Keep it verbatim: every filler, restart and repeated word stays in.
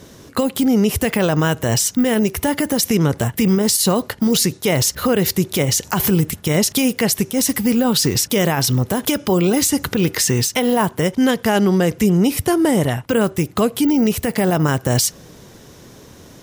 Κόκκινη νύχτα Καλαμάτας, με ανοιχτά καταστήματα, τιμές σοκ, μουσικές, χορευτικές, αθλητικές και εικαστικές εκδηλώσεις, κεράσματα και πολλές εκπλήξεις. Ελάτε να κάνουμε τη νύχτα μέρα. Πρώτη Κόκκινη νύχτα Καλαμάτας.